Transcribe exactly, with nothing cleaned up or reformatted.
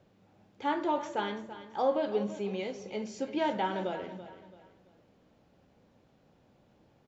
Tan Tock San, Albert Winsemius, and Suppiah Dhanabalan.